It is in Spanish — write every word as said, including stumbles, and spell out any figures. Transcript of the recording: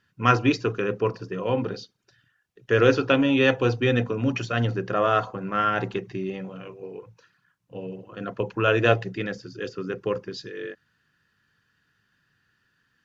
más visto que deportes de hombres. Pero eso también ya pues viene con muchos años de trabajo en marketing o, o en la popularidad que tienen estos, estos deportes. Eh,